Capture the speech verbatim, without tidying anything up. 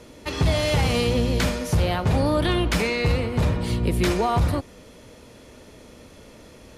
Say I wouldn't care if you walked away.